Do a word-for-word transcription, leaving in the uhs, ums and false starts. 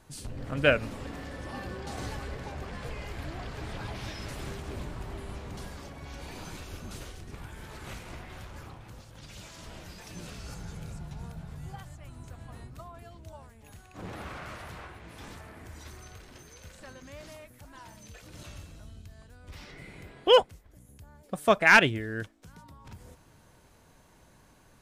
I'm dead. Oh! The fuck out of here.